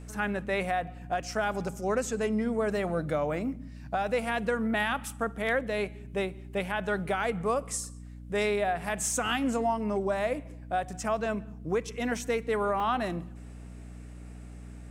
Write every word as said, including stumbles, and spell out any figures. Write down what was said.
time that they had uh, traveled to Florida, so they knew where they were going. Uh, they had their maps prepared. They, they, they had their guidebooks. They uh, had signs along the way uh, to tell them which interstate they were on and